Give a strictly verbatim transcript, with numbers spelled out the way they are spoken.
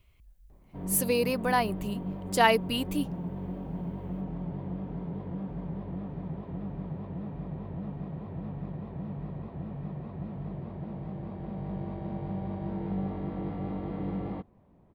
ਸਵੇਰੇ ਬਣਾਈ ਥੀ, ਚਾਏ ਪੀ ਥੀ ?"